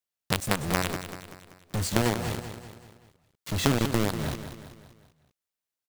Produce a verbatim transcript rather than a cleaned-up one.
That's not right. That's your right. You shouldn't be doing that.